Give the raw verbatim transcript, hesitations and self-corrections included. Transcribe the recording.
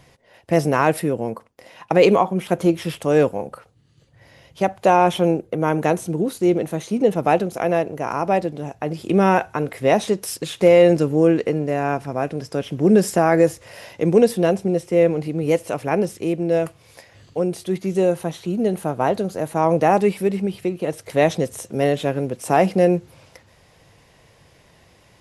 Personalführung, aber eben auch um strategische Steuerung. Ich habe da schon in meinem ganzen Berufsleben in verschiedenen Verwaltungseinheiten gearbeitet und eigentlich immer an Querschnittsstellen, sowohl in der Verwaltung des Deutschen Bundestages, im Bundesfinanzministerium und eben jetzt auf Landesebene. Und durch diese verschiedenen Verwaltungserfahrungen, dadurch würde ich mich wirklich als Querschnittsmanagerin bezeichnen.